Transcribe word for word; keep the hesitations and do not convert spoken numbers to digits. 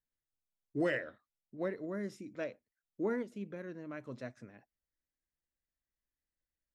Where? Where where is he like where is he better than Michael Jackson at?